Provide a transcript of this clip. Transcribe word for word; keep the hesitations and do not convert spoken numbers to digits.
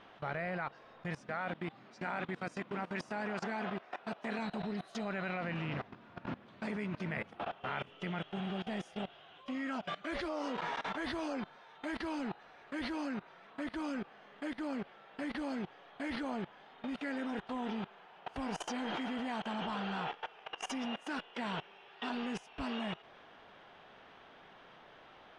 Varela per Sgarbi, Sgarbi fa secco un avversario, Sgarbi atterrato, punizione per l'Avellino ai venti metri, parte Marconi col destro, tira e gol, e gol, e gol, e gol, e gol, e gol, e gol, e gol, Michele Marconi, forse anche deviata la palla, si insacca alle spalle